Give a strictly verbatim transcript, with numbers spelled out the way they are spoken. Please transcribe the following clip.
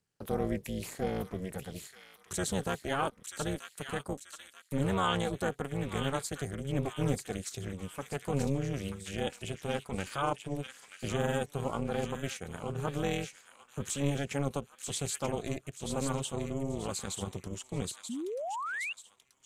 motorovitých podnikatelích. Přesně tak. Já tady tak jako minimálně u té první generace těch lidí, nebo u některých z těch lidí, fakt jako nemůžu říct, že, že to jako nechápu, že toho Andreje Babiše neodhadli. Upřímně řečeno to, co se stalo i, i podle mého soudu, vlastně jsou na to průzkumy.